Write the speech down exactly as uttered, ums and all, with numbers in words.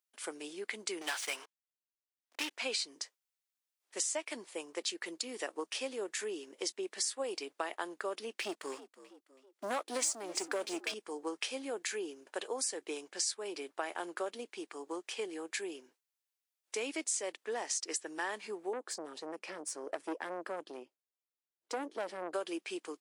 From me you can do nothing. Be patient. The second thing that you can do that will kill your dream is be persuaded by ungodly people. Not listening to godly people will kill your dream, but also being persuaded by ungodly people will kill your dream. David said, "Blessed is the man who walks not in the counsel of the ungodly." Don't let ungodly people